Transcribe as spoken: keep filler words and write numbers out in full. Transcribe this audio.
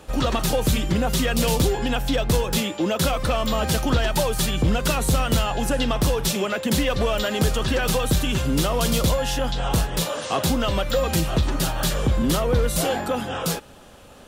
Kula makofi, mina fear no, mina fear godi. Unakaa kama chakula ya bosi. Unakaa sana, uzeni makochi. Wanakimbia bwana, nimetokea Agosti. Na wanyoosha, hakuna madobi. Na wewe seka